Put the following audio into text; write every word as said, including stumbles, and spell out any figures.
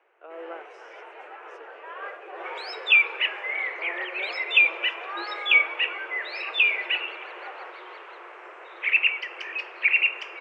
Alas, said the